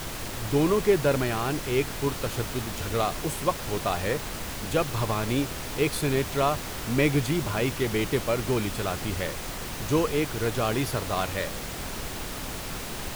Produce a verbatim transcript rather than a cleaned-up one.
दोनों के दरमियान एक पुरतशद्दुद झगड़ा उस वक्त होता है जब भवानी एक सिनेट्रा मेघजी भाई के बेटे पर गोली चलाती है, जो एक रजाड़ी सरदार है।